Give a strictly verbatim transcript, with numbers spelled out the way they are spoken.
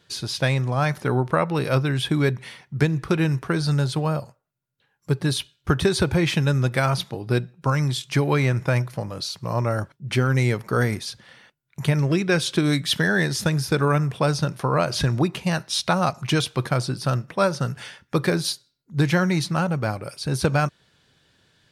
sustained life, there were probably others who had been put in prison as well. But this participation in the gospel that brings joy and thankfulness on our journey of grace can lead us to experience things that are unpleasant for us. And we can't stop just because it's unpleasant, because the journey's not about us. It's about